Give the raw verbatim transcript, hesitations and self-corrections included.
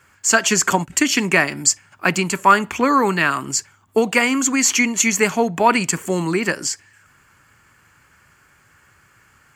such as competition games, identifying plural nouns, or games where students use their whole body to form letters.